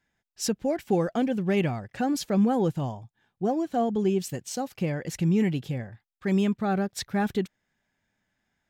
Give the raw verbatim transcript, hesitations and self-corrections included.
Support for Under the Radar comes from Wellwithal. Wellwithal believes that self-care is community care. Premium products crafted